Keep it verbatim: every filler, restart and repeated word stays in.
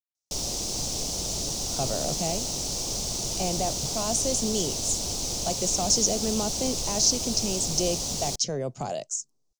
cover, okay? And that processed meats, like the sausage egg McMuffin, actually contains D I G bacterial products.